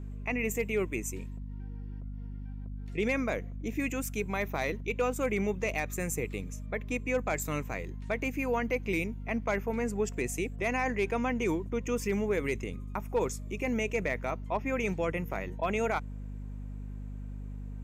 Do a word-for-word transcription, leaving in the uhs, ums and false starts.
and reset your P C. Remember, if you choose keep my file, it also remove the apps and settings, but keep your personal file. But if you want a clean and performance boost P C, then I'll recommend you to choose remove everything. Of course, you can make a backup of your important file on your